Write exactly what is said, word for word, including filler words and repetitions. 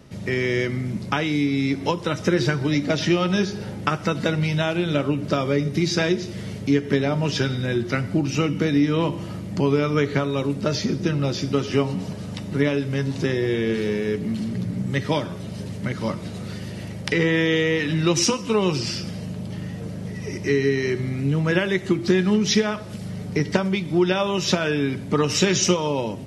Eh, hay otras tres adjudicaciones hasta terminar en la ruta veintiséis y esperamos en el transcurso del periodo poder dejar la ruta siete en una situación realmente mejor, mejor. Eh, los otros eh, numerales que usted enuncia están vinculados al proceso